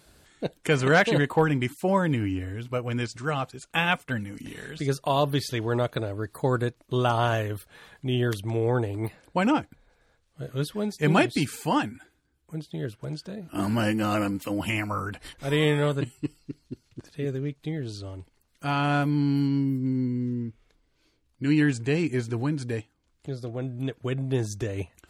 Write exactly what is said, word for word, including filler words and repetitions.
Because we're actually recording before New Year's, but when this drops, it's after New Year's. Because obviously we're not going to record it live New Year's morning. Why not? It was Wednesday. It New might Year's. be fun. When's New Year's? Wednesday? Oh my God, I'm so hammered. I didn't even know that the day of the week New Year's is on. Um, New Year's Day is the Wednesday. Is the Wednesday.